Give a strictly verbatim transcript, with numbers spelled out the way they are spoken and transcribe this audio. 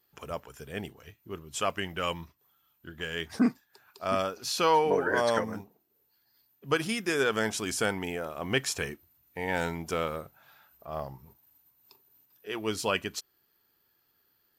put up with it anyway. He would have been, stop being dumb. You're gay. uh, so, um, but he did eventually send me a, a mixtape, and uh, um, it was like it's